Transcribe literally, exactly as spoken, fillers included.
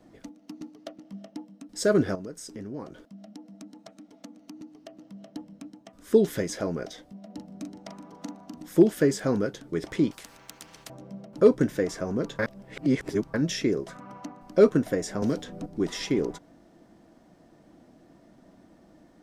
Seven helmets in one. Full face helmet. Full face helmet with peak. Open face helmet and shield. Open face helmet with shield.